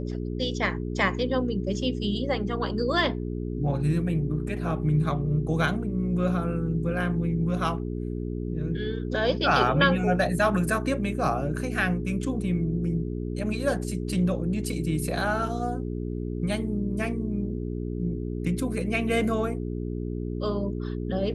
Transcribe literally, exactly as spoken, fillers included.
công ty trả trả thêm cho mình cái chi phí dành cho ngoại ngữ ấy. Ồ, thì mình kết hợp mình học, cố gắng mình vừa vừa làm mình vừa học. Ừ, đấy thì cả mình đang... đại giao được giao tiếp với cả khách hàng tiếng Trung thì mình em nghĩ là trình độ như chị thì sẽ nhanh nhanh tiếng Trung sẽ nhanh lên thôi. Ừ, đấy